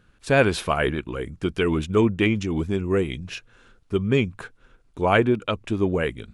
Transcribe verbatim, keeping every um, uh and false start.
Satisfied at length that there was no danger within range, the mink glided up to the wagon.